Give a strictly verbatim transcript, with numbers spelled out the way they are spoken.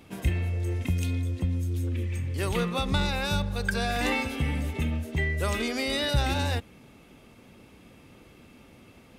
You whip up my appetite. Don't leave me